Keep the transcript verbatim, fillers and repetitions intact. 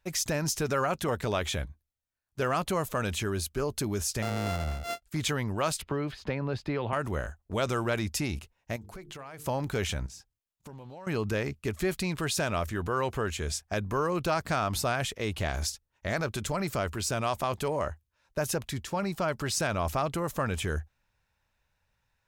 extends to their outdoor collection. Their outdoor furniture is built to withstand, featuring rust-proof stainless steel hardware, weather-ready teak, and quick-dry foam cushions. For Memorial Day, get fifteen percent off your Burrow purchase at burrow.com slash ACAST and up to twenty-five percent off outdoor. That's up to twenty-five percent off outdoor furniture.